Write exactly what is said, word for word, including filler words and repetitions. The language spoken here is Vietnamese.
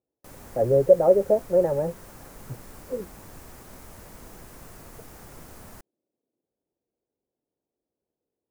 Tại như chết đói chết khát mấy năm ấy.